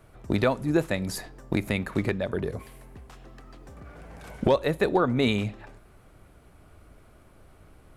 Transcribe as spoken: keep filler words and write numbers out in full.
We don't do the things we think we could never do. Well, if it were me,